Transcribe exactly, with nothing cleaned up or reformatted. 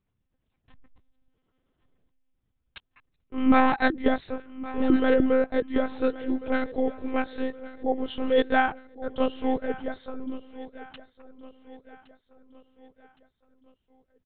Ma aduasa ne mmarima aduasa tuka ko kumase ko busumeda etoso aduasa no so